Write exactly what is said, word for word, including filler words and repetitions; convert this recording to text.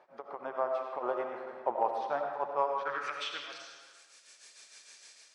dokonywać kolejnych obostrzeń po to, żeby zatrzymać